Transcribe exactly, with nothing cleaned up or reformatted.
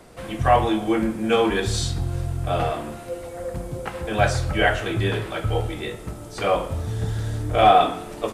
you probably wouldn't notice um, unless you actually did it like what we did. So, um,